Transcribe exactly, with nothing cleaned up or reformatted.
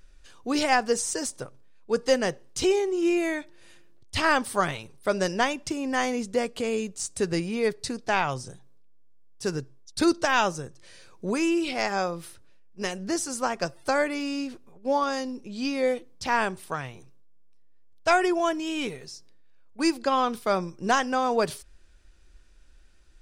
We have this system within a ten-year time frame from the nineteen nineties decades to the year two thousand, to the two thousands. We have, now this is like a thirty-one year time frame. thirty-one years. We've gone from not knowing what